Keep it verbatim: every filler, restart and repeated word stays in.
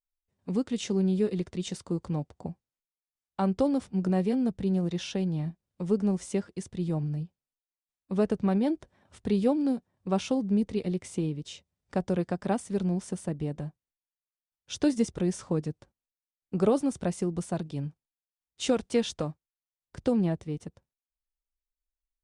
Выключил у нее электрическую кнопку. Антонов мгновенно принял решение, выгнал всех из приемной. В этот момент в приемную вошел Дмитрий Алексеевич, который как раз вернулся с обеда. «Что здесь происходит?» – грозно спросил Басаргин. «Черт те что! Кто мне ответит?»